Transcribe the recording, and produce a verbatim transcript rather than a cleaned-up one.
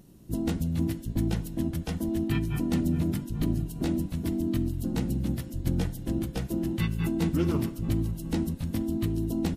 Rhythm.